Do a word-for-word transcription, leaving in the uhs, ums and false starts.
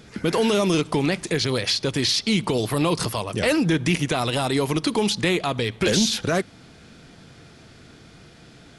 Met onder andere Connect S O S, dat is e-call voor noodgevallen. Ja. En de digitale radio van de toekomst, D A B plus. En Rijk...